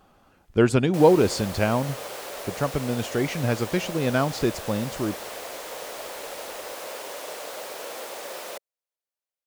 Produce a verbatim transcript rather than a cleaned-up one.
There's a new WOTUS in town. The Trump administration has officially announced its plan to